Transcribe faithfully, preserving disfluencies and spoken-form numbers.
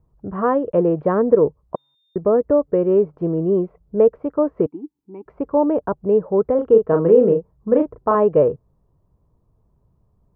भाई Alejandro Alberto Perez जिमेनीज Mexico city, Mexico में अपने होटल के कमरे में मृत पाए गए।